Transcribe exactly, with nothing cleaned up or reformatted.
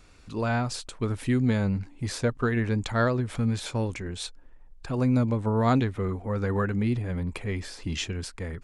At last, with a few men, he separated entirely from his soldiers, telling them of a rendezvous where they were to meet him in case he should escape.